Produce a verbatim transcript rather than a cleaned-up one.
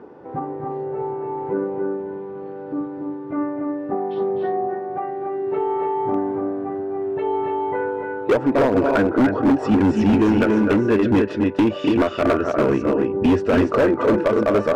Die Offenbarung, ein Buch mit sieben Siegeln, das endet mit, mit Ich mache alles neu. Wie es dahin kommt und was alles